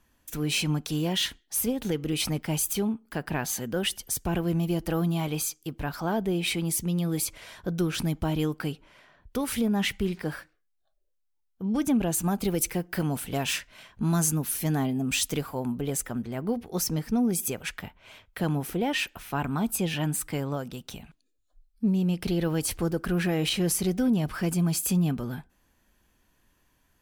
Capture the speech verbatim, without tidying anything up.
Соответствующий макияж, светлый брючный костюм, как раз и дождь с порывами ветра унялись, и прохлада еще не сменилась душной парилкой, туфли на шпильках. Будем рассматривать как камуфляж. Мазнув финальным штрихом блеском для губ, усмехнулась девушка. Камуфляж в формате женской логики. Мимикрировать под окружающую среду необходимости не было.